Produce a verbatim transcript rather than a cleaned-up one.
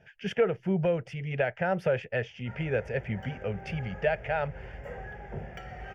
just go to FuboTV dot com slash S G P. That's F U B O T V dot com.